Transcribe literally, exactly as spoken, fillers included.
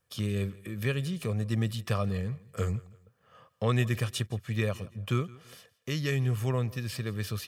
qui est véridique. On est des Méditerranéens, un. On est des quartiers populaires, deux. Et il y a une volonté de s'élever socialement.